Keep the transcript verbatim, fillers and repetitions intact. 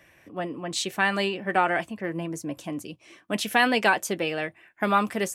When when she finally, her daughter, I think her name is Mackenzie, when she finally got to Baylor, her mom could have